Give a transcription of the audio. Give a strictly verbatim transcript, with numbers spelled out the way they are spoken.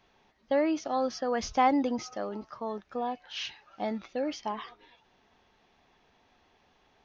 There is also a standing stone called Clutch and Thursa.